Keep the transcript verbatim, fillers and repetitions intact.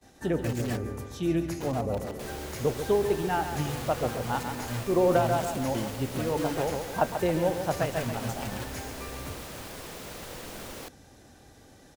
出力になるシール機構など独創的な技術パターンがスクローラー式の実用化と発展を支えています。